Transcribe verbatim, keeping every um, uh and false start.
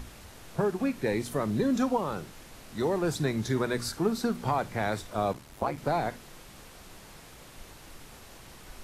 Heard weekdays from noon to one. You're listening to an exclusive podcast of Fight Back.